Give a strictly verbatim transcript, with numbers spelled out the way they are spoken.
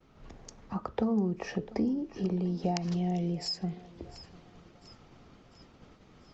А кто лучше, ты или я, не Алиса?